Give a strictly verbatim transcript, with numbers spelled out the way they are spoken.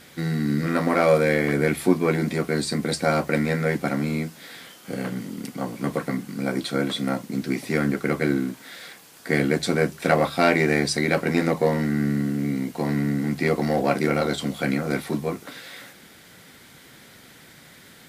Un enamorado de, del fútbol y un tío que siempre está aprendiendo, y para mí, eh, vamos, no porque me lo ha dicho él, es una intuición. Yo creo que el, que el hecho de trabajar y de seguir aprendiendo con, con un tío como Guardiola, que es un genio del fútbol,